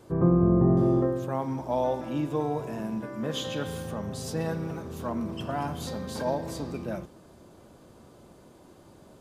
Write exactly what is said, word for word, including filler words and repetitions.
From all evil and mischief, from sin, from the crafts and assaults of the devil.